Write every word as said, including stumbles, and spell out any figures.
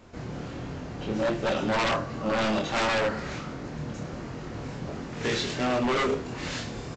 to make that mark around the tire. In case you kind of move it.